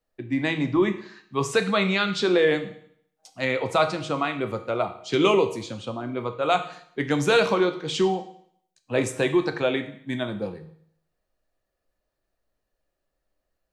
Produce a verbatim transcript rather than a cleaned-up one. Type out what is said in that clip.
דיני נידוי, ועוסק בעניין של אה, הוצאת שם שמיים לבטלה, שלא להוציא שם שמיים לבטלה, וגם זה יכול להיות קשור להסתייגות הכללית מן הנדרים.